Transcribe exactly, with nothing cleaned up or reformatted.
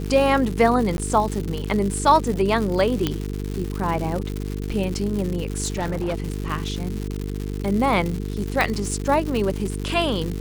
damned villain insulted me, and insulted the young lady," he cried out, panting in the extremity of his passion. "And then he threatened to strike me with his cane.